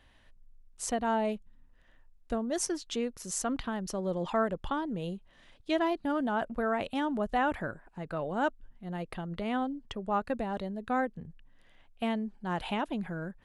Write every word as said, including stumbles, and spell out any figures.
Said I, "Though Missus Jewkes is sometimes a little hard upon me, yet I know not where I am without her. I go up, and I come down, to walk about in the garden, and, not having her,